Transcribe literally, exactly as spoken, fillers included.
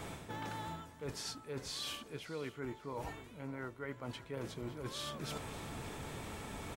It's it's it's really pretty cool, and they're a great bunch of kids. So it's it's.